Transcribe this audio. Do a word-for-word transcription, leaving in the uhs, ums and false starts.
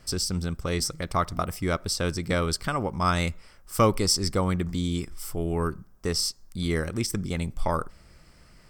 systems in place, like I talked about a few episodes ago, is kind of what my focus is going to be for this year, at least the beginning part.